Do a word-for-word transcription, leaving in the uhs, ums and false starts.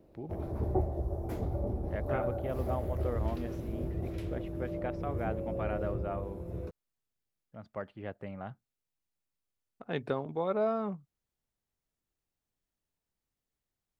público. E acaba que alugar um motorhome assim, fica, acho que vai ficar salgado comparado a usar o transporte que já tem lá. Ah, então bora.